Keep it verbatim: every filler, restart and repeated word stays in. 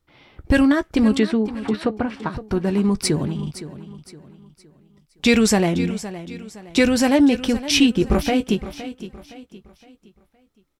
Per un attimo Gesù fu sopraffatto dalle emozioni. Gerusalemme, Gerusalemme che uccidi i profeti,